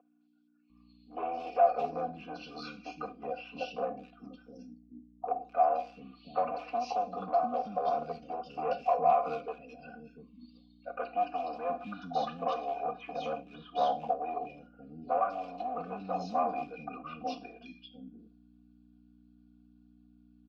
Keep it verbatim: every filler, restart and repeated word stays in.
identificavelmente Jesus poderia na plenitude. Como tal, torna-se incontornável falar daquilo que é a palavra da vida. A partir do momento que se constrói um relacionamento pessoal com Ele, não há nenhuma razão válida para o esconder.